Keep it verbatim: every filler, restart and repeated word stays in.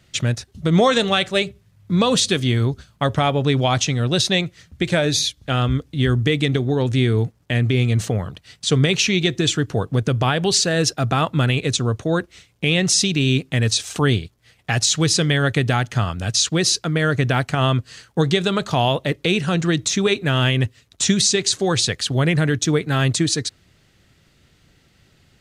But more than likely, most of you are probably watching or listening because um, you're big into worldview and being informed. So make sure you get this report. What the Bible says about money, it's a report and C D, and it's free at Swiss America dot com. That's Swiss America dot com, or give them a call at eight hundred, two eight nine, two six four six, one eight hundred, two eight nine, two six four six.